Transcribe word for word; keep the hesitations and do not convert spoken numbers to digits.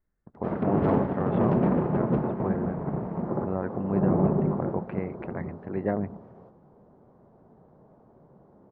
por una u otra razón, entonces puede ser pues, algo muy dramático, algo que, que a la gente le llame.